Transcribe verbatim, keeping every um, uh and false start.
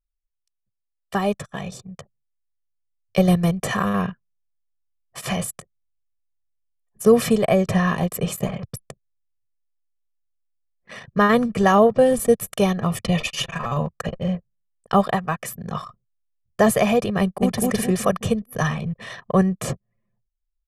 weitreichend, elementar, fest, so viel älter als ich selbst. Mein Glaube sitzt gern auf der Schaukel, auch erwachsen noch. Das erhält ihm ein gutes Gefühl von Kindsein und